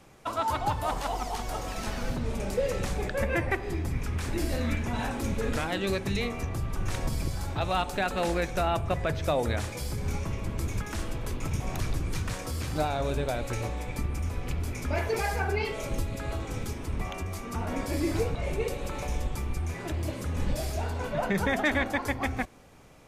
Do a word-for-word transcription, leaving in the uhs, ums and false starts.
राजू गतली, अब आप क्या कहोगे इसका? आपका पचका हो गया। वो देखा है बस बस अपनी